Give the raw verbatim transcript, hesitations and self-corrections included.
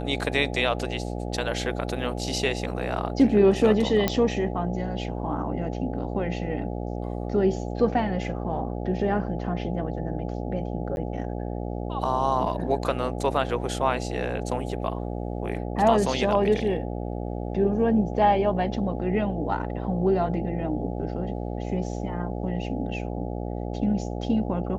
你肯定得要自己讲点事干，就那种机械性的呀。就比如说，就是收拾房间的时候啊，我就要听歌，或者是做一做饭的时候，比如说要很长时间，我就在那边听边听歌一边。啊，我可能做饭的时候会刷一些综艺吧，会还有的时候就是，比如说你在要完成某个任务啊，很无聊的一个任务，比如说学习啊或者什么的时候，听听一会儿歌